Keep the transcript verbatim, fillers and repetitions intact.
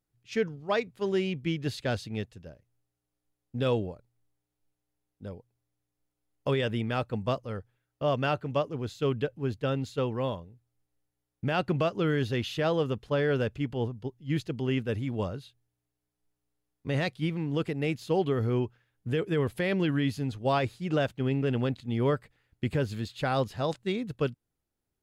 should rightfully be discussing it today? No one. No one. Oh, yeah, the Malcolm Butler. Oh, Malcolm Butler was so was done so wrong. Malcolm Butler is a shell of the player that people b- used to believe that he was. I mean, heck, you even look at Nate Solder, who there, there were family reasons why he left New England and went to New York because of his child's health needs, but